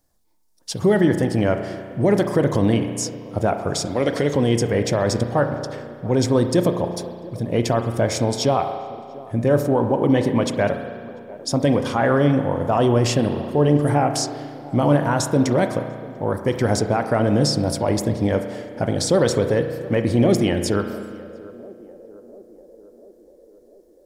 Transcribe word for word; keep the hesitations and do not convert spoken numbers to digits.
So whoever you're thinking of, what are the critical needs of that person? What are the critical needs of H R as a department? What is really difficult with an H R professional's job? And therefore, what would make it much better? Something with hiring or evaluation or reporting, perhaps? You might want to ask them directly. Or if Victor has a background in this, and that's why he's thinking of having a service with it, maybe he knows the answer.